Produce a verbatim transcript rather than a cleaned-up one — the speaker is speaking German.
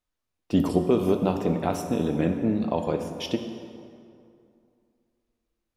Die Gruppe wird nach den ersten Elementen auch als Stick